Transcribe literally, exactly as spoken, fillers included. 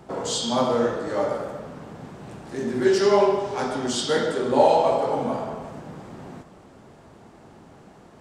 or smother the other. The individual had to respect the law of the Ummah.